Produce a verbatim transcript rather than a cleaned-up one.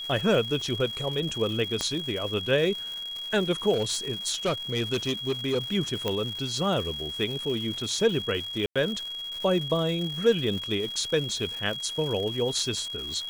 I heard that you had come into a legacy the other day, and of course it struck me that it would be a beautiful and desirable thing for you to celebrate the event by buying brilliantly expensive hats for all your sisters.